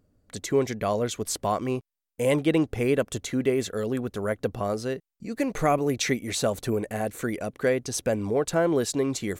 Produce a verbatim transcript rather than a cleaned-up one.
to two hundred dollars with SpotMe and getting paid up to two days early with direct deposit, you can probably treat yourself to an ad-free upgrade to spend more time listening to your